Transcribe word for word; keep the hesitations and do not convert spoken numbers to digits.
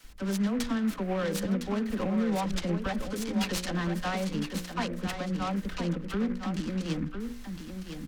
There was no time for words, and the boy could only watch in breathless interest and anxiety the fight which went on between the brute and the Indian.